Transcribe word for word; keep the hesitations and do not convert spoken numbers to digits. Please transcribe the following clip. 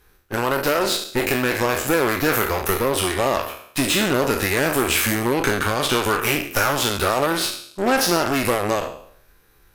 And when it does, it can make life very difficult for those we love. Did you know that the average funeral can cost over eight thousand dollars? Let's not leave our loved